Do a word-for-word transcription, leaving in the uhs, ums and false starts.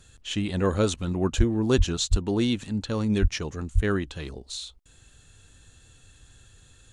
She and her husband were too religious to believe in telling their children fairy tales.